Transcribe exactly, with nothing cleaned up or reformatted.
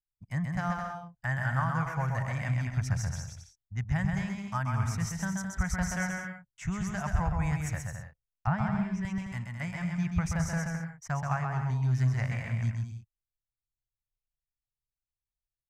Intel, and another for the A M D processors. Depending on your system's processor, choose the appropriate set. I am using an A M D processor, so I will be using the A M D